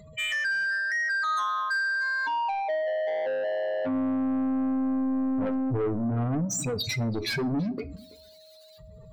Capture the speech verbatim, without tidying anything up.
That's very nice. Let's try the trimming.